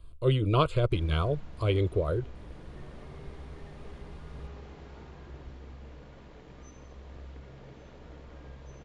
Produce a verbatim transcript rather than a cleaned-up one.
"Are you not happy now?" I inquired.